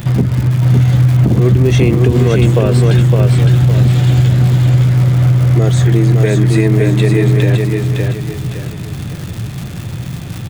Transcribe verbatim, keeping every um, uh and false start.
Good machine, too much fast, much fast. Mercedes-Benz engine is dead.